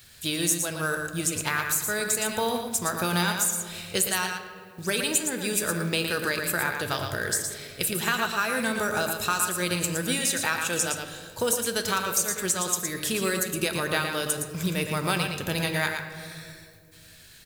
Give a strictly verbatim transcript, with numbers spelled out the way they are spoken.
reviews when we're using apps, for example, smartphone apps, is that ratings and reviews are make or break for app developers. If you have a higher number of positive ratings and reviews, your app shows up closer to the top of search results for your keywords, you get more downloads, and you make more money, depending on your app.